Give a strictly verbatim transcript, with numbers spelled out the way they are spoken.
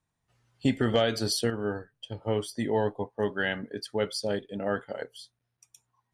He provides a server to host the Oracle program, its website and archives.